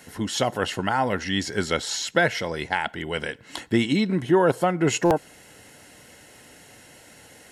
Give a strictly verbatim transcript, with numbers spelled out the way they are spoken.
who suffers from allergies is especially happy with it. The Eden Pure Thunderstorm